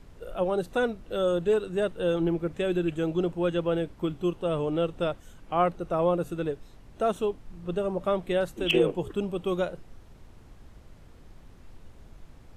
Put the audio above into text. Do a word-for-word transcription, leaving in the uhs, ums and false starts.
افغانستان ډېر زیات نیمګړتیاوې د جنګونو په وجه باندې کلتور ته، هنر ته، آرټ ته تاوان رسېدلی. تاسو په دغه مقام کې یاست د یو پښتون په توګه